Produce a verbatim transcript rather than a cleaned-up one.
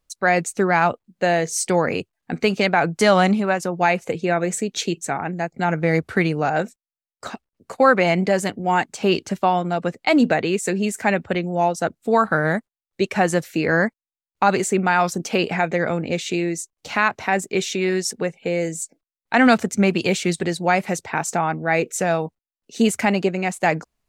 spreads throughout the story. I'm thinking about Dylan, who has a wife that he obviously cheats on. That's not a very pretty love. C- Corbin doesn't want Tate to fall in love with anybody, so he's kind of putting walls up for her because of fear. Obviously, Miles and Tate have their own issues. Cap has issues with his, I don't know if it's maybe issues, but his wife has passed on, right? So he's kind of giving us that